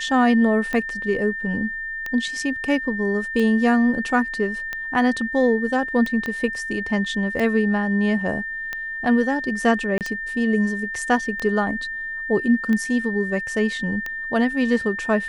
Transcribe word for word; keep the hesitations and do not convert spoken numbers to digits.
shy nor affectedly open, and she seemed capable of being young, attractive, and at a ball without wanting to fix the attention of every man near her, and without exaggerated feelings of ecstatic delight or inconceivable vexation on every little trifle